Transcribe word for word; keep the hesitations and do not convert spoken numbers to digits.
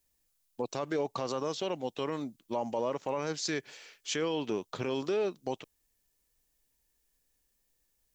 O tabii o kazadan sonra motorun lambaları falan hepsi şey oldu, kırıldı. Motor